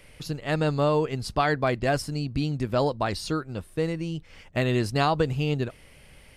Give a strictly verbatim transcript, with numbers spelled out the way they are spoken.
An M M O inspired by Destiny being developed by Certain Affinity, and it has now been handed